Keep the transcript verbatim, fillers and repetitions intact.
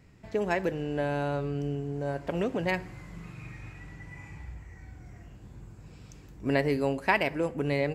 chứ không phải bình uh, trong nước mình ha. Bình này thì còn khá đẹp luôn. Bình này em